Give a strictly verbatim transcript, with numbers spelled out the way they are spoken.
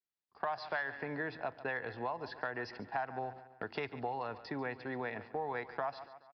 Crossfire fingers up there as well. This card is compatible or capable of two-way, three-way, and four-way cross